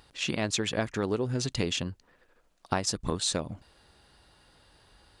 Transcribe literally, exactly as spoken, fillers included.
She answers after a little hesitation, "I suppose so."